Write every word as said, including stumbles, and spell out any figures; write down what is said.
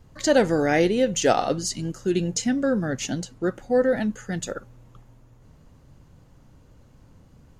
He worked at a variety of jobs, including timber merchant, reporter and printer.